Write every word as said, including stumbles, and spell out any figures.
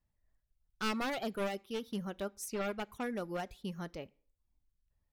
আমাৰ এগৰাকীয়ে সিহঁতক চিঞৰ বাখৰ লগোৱাত সিহঁতে